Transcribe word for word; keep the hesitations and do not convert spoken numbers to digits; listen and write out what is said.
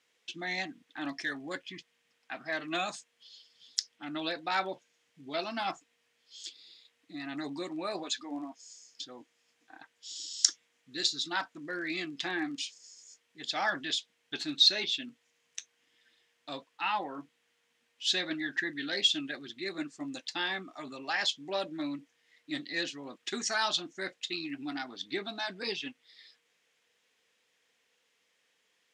Man, I don't care what you, I've had enough. I know that Bible well enough, and I know good and well what's going on. So uh, this is not the very end times. It's our dispensation of our seven-year tribulation that was given from the time of the last blood moon in Israel of two thousand fifteen, when I was given that vision.